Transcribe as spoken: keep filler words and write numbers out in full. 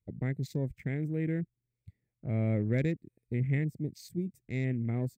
Microsoft Translator, uh, Reddit enhancement suite, and mouse